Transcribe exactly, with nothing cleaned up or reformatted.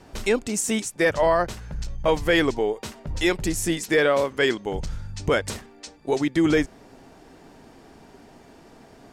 empty seats that are available. Empty seats that are available. But what we do, ladies